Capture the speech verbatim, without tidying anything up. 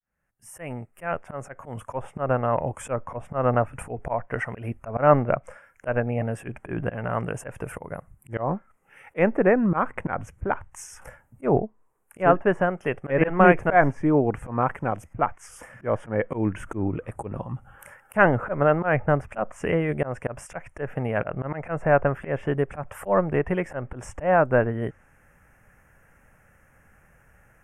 sänka transaktionskostnaderna och sökkostnaderna för två parter som vill hitta varandra, där den enes utbud är den andres efterfrågan. Ja. Är inte det en marknadsplats? Jo, i allt väsentligt. Men är det, det en marknad... fancy ord för marknadsplats? Jag som är old school ekonom. Kanske, men en marknadsplats är ju ganska abstrakt definierad. Men man kan säga att en flersidig plattform, det är till exempel städer i